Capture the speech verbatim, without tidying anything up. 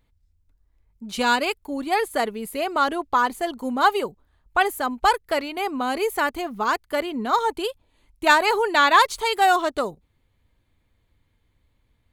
જ્યારે કુરિયર સર્વિસે મારું પાર્સલ ગુમાવ્યું પણ સંપર્ક કરીને મારી સાથે વાત કરી નહોતી ત્યારે હું નારાજ થઈ ગયો હતો.